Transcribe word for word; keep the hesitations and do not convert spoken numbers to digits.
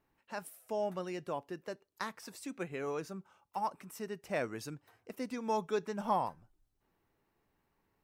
have formally adopted that acts of superheroism aren't considered terrorism if they do more good than harm.